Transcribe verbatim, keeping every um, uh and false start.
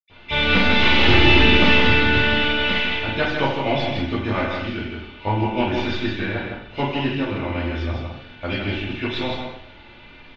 Interscore France est une coopérative regroupant des sociétaires, propriétaires de leurs magasins, avec une succursale